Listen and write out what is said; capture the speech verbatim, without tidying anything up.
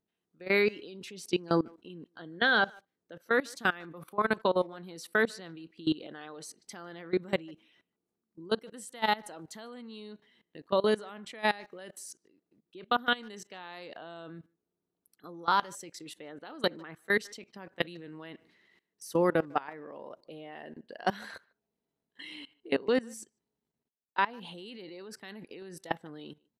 Very interesting enough, the first time before Nikola won his first M V P, and I was telling everybody, look at the stats, I'm telling you, Nikola's on track, let's get behind this guy. Um, a lot of Sixers fans, that was like my first TikTok that even went sort of viral, and uh, it was, I hated it. It was kind of, it was definitely